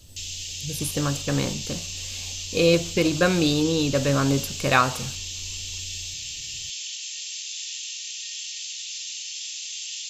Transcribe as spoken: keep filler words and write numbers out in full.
sistematicamente, e per i bambini da bevande zuccherate.